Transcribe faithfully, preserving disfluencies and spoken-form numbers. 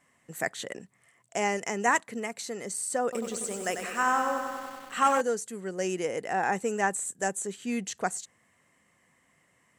infection. And and that connection is so interesting. Like how how are those two related? Uh, I think that's that's a huge question.